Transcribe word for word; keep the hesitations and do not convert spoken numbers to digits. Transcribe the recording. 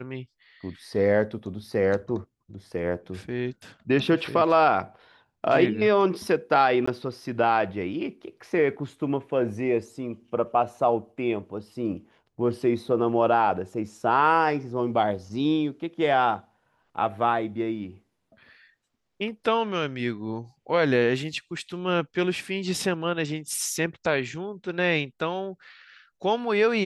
pra mim. Tudo certo, tudo certo, tudo certo. Perfeito. Deixa eu te Perfeito. falar. Aí Diga. onde você tá aí na sua cidade aí, o que que você costuma fazer assim pra passar o tempo assim, você e sua namorada? Vocês saem, vocês vão em barzinho? O que que é a, a vibe aí? Então, meu amigo, olha, a gente costuma, pelos fins de semana, a gente sempre tá junto, né? Então, como eu e